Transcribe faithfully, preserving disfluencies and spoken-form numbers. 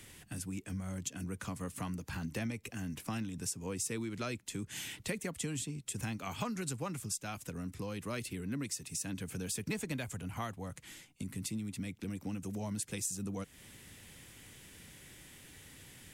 as we emerge and recover from the pandemic. And finally, the Savoy say we would like to take the opportunity to thank our hundreds of wonderful staff that are employed right here in Limerick City Centre for their significant effort and hard work in continuing to make Limerick one of the warmest places in the world.